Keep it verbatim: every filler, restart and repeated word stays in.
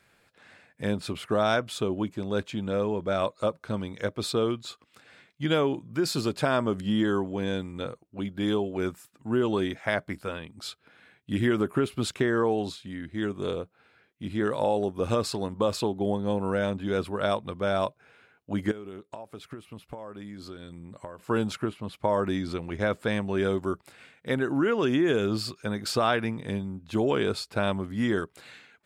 and subscribe so we can let you know about upcoming episodes. You know, this is a time of year when uh, we deal with really happy things. You hear the Christmas carols, you hear the, you hear all of the hustle and bustle going on around you as we're out and about. We go to office Christmas parties and our friends' Christmas parties, and we have family over. And it really is an exciting and joyous time of year.